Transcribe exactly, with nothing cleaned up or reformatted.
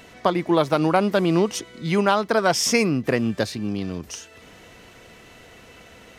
pel·lícules de noranta minuts i una altra de cent trenta-cinc minuts.